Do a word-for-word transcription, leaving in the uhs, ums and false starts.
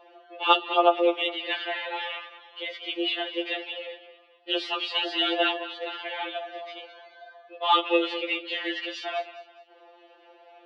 आपका में दिखाया कि इसकी निशानी करनी जो सबसे ज्यादा उसका ख्याल रखती थी, वहां पर उसकी जहेज के साथ